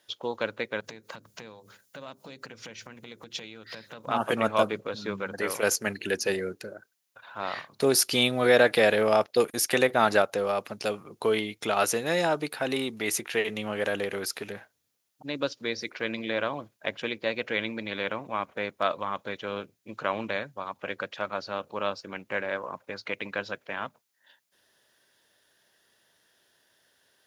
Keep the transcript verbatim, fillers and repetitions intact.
उसको करते-करते थकते हो, तब आपको एक रिफ्रेशमेंट के लिए कुछ चाहिए होता है, तब हाँ, आप फिर अपनी मतलब हॉबी परस्यू करते हो। रिफ्रेशमेंट के लिए चाहिए होता है। हाँ। तो स्कीइंग वगैरह कह रहे हो आप, तो इसके लिए कहाँ जाते हो आप? मतलब कोई क्लास है ना, या अभी खाली बेसिक ट्रेनिंग वगैरह ले रहे हो इसके लिए? नहीं, बस बेसिक ट्रेनिंग ले रहा हूँ। एक्चुअली क्या है कि ट्रेनिंग भी नहीं ले रहा हूँ। वहाँ पे पा- वहाँ पे जो ग्राउंड है, वहाँ पर एक अच्छा खासा पूरा सीमेंटेड है, वहाँ पे स्केटिंग कर सकते हैं आप।